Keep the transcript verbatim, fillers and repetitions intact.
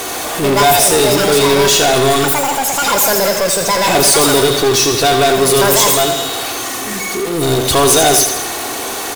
بحث آیه شعبان هر سال داره پرشورتر برگزار میشه. من تازه از